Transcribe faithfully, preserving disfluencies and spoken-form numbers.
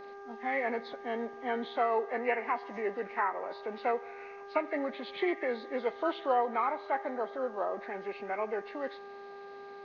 Okay, and it's and and so and yet it has to be a good catalyst. And so something which is cheap is is a first row, not a second or third row transition metal. They're too expensive.